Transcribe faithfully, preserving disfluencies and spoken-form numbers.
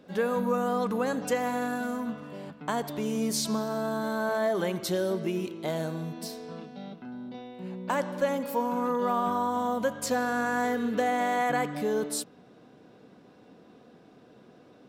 The world went down, I'd be smiling till the end. I'd thank for all the time that I could spend.